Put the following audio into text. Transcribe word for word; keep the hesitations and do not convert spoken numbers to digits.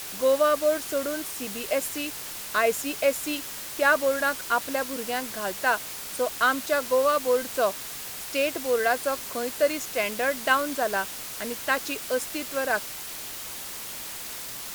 Goa board सोडून CBSE, ICSE त्या बोर्डांक आपल्या भुरग्यांक घालता सो आमच्या गोवा बोर्डचो, स्टेट बोर्डाचो खंय तरी स्टँडर्ड डावन जाला आनी ताची अस्तित्व राख